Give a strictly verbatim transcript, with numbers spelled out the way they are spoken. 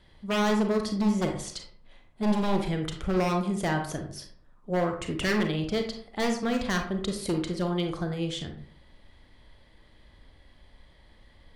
advisable to desist, and leave him to prolong his absence, or to terminate it, as might happen to suit his own inclination.